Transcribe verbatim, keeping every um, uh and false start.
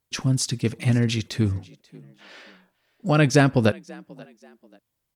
which ones to give energy to. One example that